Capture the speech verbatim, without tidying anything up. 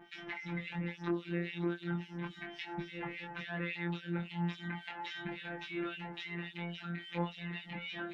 मेरे प्यारे